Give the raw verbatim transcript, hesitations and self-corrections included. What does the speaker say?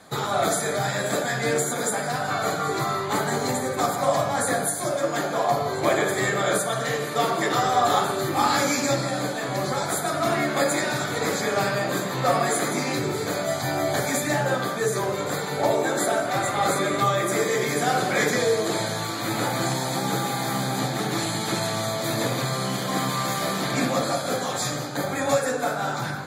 И вот как-то ночью приводит она